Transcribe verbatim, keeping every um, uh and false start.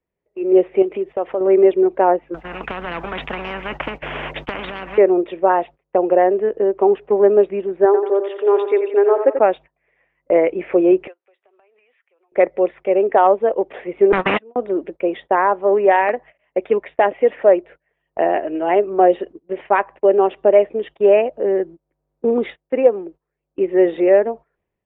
E nesse sentido só falei mesmo no caso de não causar alguma estranheza que esteja a haver um desbaste tão grande uh, com os problemas de erosão todos que nós temos na nossa costa. Uh, e foi aí que eu depois também disse que eu não quero pôr sequer em causa o profissionalismo de, de quem está a avaliar aquilo que está a ser feito, uh, não é? Mas, de facto, a nós parece-nos que é uh, um extremo exagero